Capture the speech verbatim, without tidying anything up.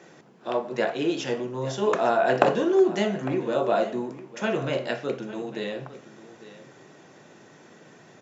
uh their age I don't know so uh I I don't know them really well but I do try to make effort to know them